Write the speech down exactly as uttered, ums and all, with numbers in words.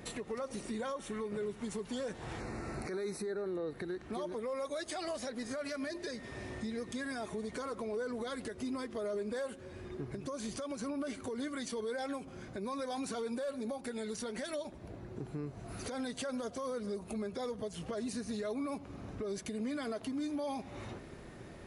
Chocolates tirados donde los pisoteé. ¿Qué le hicieron los...? ¿Qué le, no, pues lo, luego échalos arbitrariamente y, y lo quieren adjudicar a como dé lugar y que aquí no hay para vender. Entonces estamos en un México libre y soberano, ¿en dónde vamos a vender? Ni modo que en el extranjero. Uh-huh. Están echando a todo el documentado para sus países y a uno lo discriminan aquí mismo.